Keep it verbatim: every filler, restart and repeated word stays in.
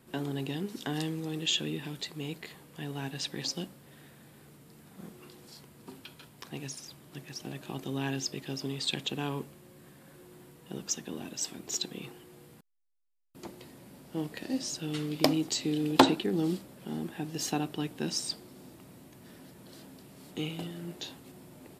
Ellen again. I'm going to show you how to make my lattice bracelet. Um, I guess, like I said, I call it the lattice because when you stretch it out, it looks like a lattice fence to me. Okay, so you need to take your loom, um, have this set up like this, and